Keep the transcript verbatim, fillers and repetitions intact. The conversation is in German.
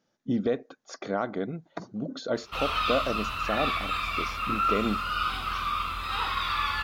Yvette Z'Graggen wuchs als Tochter eines Zahnarztes in Genf.